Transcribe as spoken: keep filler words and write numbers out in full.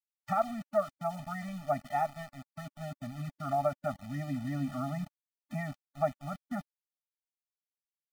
how do we start celebrating like Advent and Christmas and Easter and all that stuff really, really early? Is like, let's just